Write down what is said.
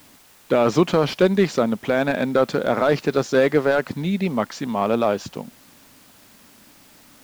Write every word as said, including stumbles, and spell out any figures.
Da Sutter ständig seine Pläne änderte, erreichte das Sägewerk nie die maximale Leistung.